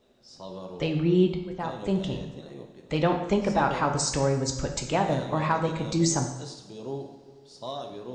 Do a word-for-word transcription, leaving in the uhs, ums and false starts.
They read without thinking. They don't think about how the story was put together or how they could do something.